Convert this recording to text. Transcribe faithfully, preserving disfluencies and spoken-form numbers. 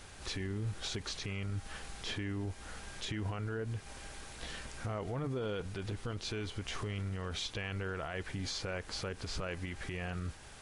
two, sixteen, two, two hundred. Uh, one of the, the differences between your standard IPsec site-to-site V P N